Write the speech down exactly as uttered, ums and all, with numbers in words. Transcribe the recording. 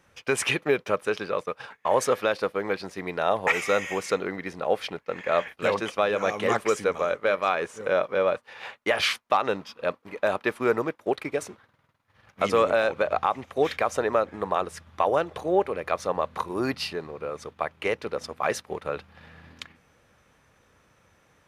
Das geht mir tatsächlich auch so. Außer vielleicht auf irgendwelchen Seminarhäusern, wo es dann irgendwie diesen Aufschnitt dann gab. Vielleicht ja, okay. war ja mal ja, Geldwurst dabei. Wer weiß. Ja. Ja, wer weiß. Ja, spannend. Äh, habt ihr früher nur mit Brot gegessen? Also äh, Abendbrot, gab es dann immer ein normales Bauernbrot oder gab es auch mal Brötchen oder so Baguette oder so Weißbrot halt?